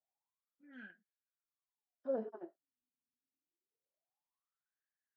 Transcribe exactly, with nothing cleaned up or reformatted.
うん。はいはい。